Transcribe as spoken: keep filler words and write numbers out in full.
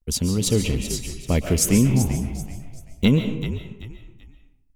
Resurgence by Christine Hall. In